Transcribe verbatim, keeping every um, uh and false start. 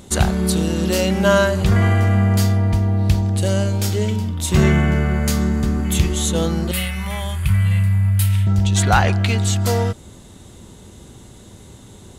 Saturday night turned into to Sunday morning, just like it's supposed.